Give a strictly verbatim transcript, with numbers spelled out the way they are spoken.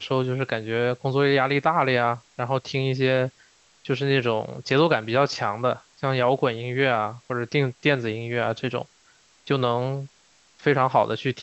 时候就是感觉工作压力大了呀，然后听一些就是那种节奏感比较强的，像摇滚音乐啊或者电电子音乐啊这种，就能非常好的去